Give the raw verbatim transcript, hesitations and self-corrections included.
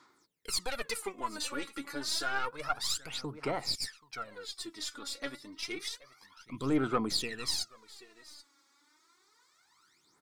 It's a bit of a different one this week because uh, we have a special guest joining us to discuss everything Chiefs. And believe us when we say this,